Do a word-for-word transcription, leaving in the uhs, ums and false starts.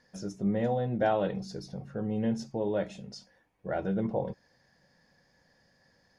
This is the mail-in balloting system for municipal elections, rather than polling.